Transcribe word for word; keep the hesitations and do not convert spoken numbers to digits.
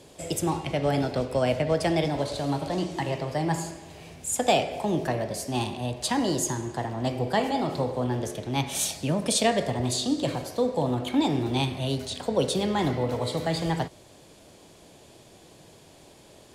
いつもエペボへの投稿、エペボチャンネルのご視聴誠にありがとうございます。さて今回はですね、えー、チャミーさんからのねごかいめの投稿なんですけどね、よく調べたらね新規初投稿の去年のね、えー、ほぼいちねんまえのボードをご紹介してなかった